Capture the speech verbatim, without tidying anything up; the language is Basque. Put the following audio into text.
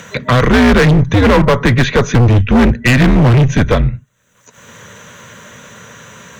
Harrera integral batek eskatzen dituen eremu anitzetan.